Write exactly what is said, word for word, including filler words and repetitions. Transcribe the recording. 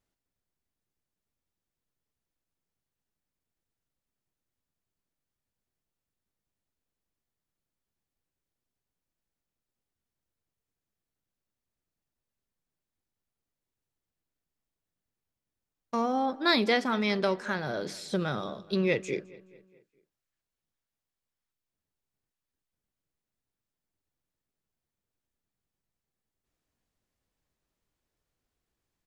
哦，那你在上面都看了什么音乐剧？